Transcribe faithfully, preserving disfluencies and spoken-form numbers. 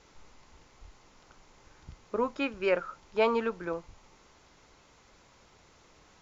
руки вверх я не люблю